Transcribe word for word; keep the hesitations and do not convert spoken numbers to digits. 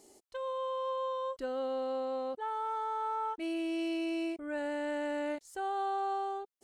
Do, do, la, mi, re, sol.